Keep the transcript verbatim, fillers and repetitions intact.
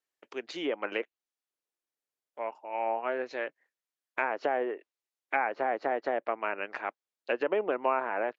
พื้นที่อ่ะมันเล็กอ๋ออ๋อใช่อ่าใช่อ่าใช่ใช่ใช่ประมาณนั้นครับแต่จะไม่เหมือนมหาลัย